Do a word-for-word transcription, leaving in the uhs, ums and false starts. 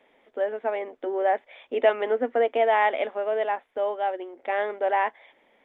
todas esas aventuras, y también no se puede quedar el juego de la soga brincándola,